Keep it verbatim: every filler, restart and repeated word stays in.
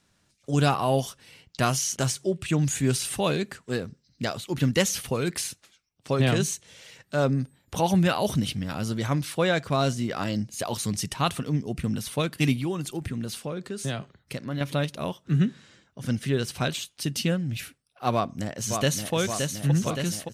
Oder auch, dass das Opium fürs Volk, äh, ja, das Opium des Volks, Volkes, ja. ähm, brauchen wir auch nicht mehr. Also wir haben vorher quasi ein, ist ja auch so ein Zitat von irgendeinem Opium des Volkes, Religion ist Opium des Volkes, ja. kennt man ja vielleicht auch, mhm. auch wenn viele das falsch zitieren, mich, aber ne, es ist war, des ne, Volkes, des, des Volkes.